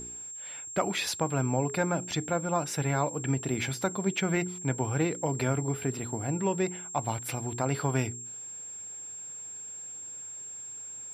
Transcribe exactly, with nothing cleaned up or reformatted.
Ta už s Pavlem Molkem připravila seriál o Dmitriji Šostakovičovi nebo hry o Georgu Friedrichu Händlovi a Václavu Talichovi.